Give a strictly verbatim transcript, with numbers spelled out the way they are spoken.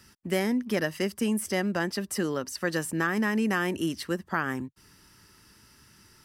Then get a fifteen-stem bunch of tulips for just nine ninety-nine each with Prime.